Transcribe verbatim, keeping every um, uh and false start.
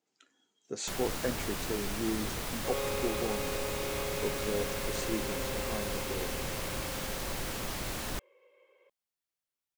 The sport entry team used an optical wand to observe the proceedings behind the door.